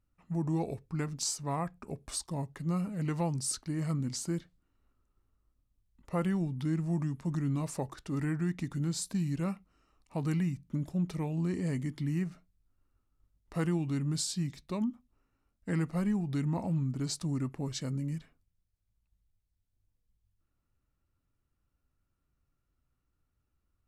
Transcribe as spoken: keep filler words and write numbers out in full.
hvor du har opplevd svært oppskakende eller vanskelige hendelser. Perioder hvor du på grunn av faktorer du ikke kunne styre, hadde liten kontroll i eget liv. Perioder med sykdom, eller perioder med andre store påkjenninger.